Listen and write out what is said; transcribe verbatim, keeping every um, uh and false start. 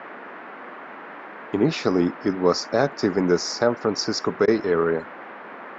Initially it was active in the San Francisco Bay Area.